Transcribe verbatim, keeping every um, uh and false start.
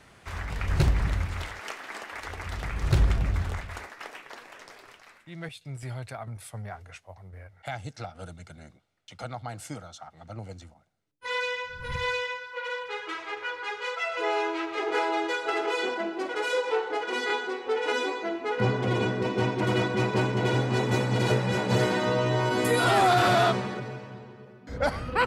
Wie möchten Sie heute Abend von mir angesprochen werden? Herr Hitler würde mir genügen. Sie können auch meinen Führer sagen, aber nur, wenn Sie wollen.